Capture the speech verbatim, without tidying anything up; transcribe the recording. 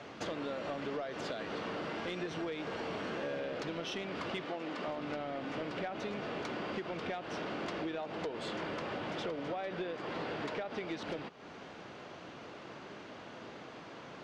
On the on the right side. In this way, uh, the machine keep on on, um, on cutting, keep on cut without pause. So while the, the cutting is complete.